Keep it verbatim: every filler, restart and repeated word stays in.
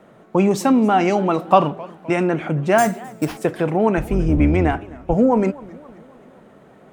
ويسمى يوم القر لأن الحجاج يستقرون فيه بمنى، وهو من